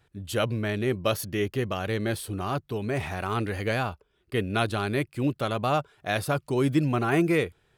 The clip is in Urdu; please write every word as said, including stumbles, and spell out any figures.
جب میں نے بس ڈے کے بارے میں سنا تو میں حیران رہ گیا کہ نہ جانے کیوں طلبہ ایسا کوئی دن منائیں گے۔